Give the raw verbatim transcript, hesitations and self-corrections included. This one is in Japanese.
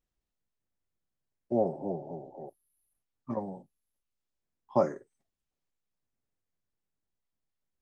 おうおうおうおう。あの、はい。